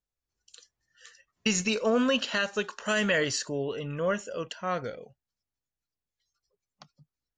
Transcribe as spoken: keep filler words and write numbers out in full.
It is the only Catholic primary school in North Otago.